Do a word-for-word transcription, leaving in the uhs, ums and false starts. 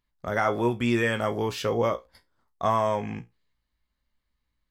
Like, I will be there and I will show up. Um,